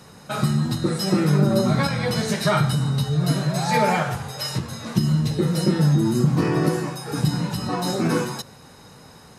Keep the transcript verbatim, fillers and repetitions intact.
I gotta give this a cut. Let's see what happens.